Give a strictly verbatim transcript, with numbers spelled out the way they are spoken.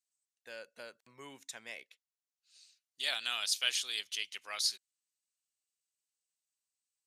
the the move to make. Yeah, no, especially if Jake DeBrusk